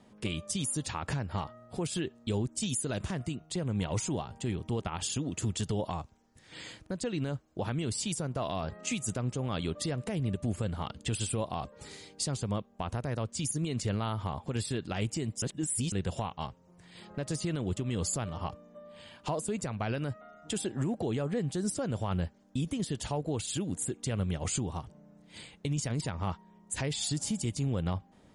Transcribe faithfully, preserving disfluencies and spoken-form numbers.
给祭司查看哈，或是由祭司来判定，这样的描述啊就有多达十五处之多啊。那这里呢，我还没有细算到啊句子当中啊有这样概念的部分哈，就是说啊，像什么把他带到祭司面前啦哈，或者是来见祭司之类的话啊，那这些呢我就没有算了哈。好，所以讲白了呢，就是如果要认真算的话呢，一定是超过十五次这样的描述哈。诶，你想一想哈，才十七节经文哦，